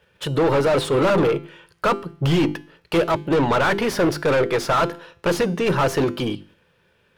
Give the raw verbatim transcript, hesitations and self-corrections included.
दो हज़ार सोलह में कप गीत के अपने मराठी संस्करण के साथ प्रसिद्धि हासिल की।